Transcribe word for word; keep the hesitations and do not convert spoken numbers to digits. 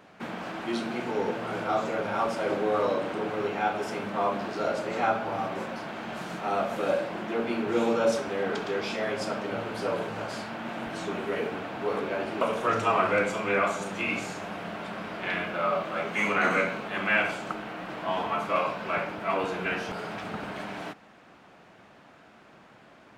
Usually people out there in the outside world don't really have the same problems as us. They have problems, uh, but they're being real with us and they're they're sharing something of themselves with us. It's really great. What we got to do. That was the first time I read somebody else's piece, and uh, like me when I read M F, um, I felt like I was in their shoes.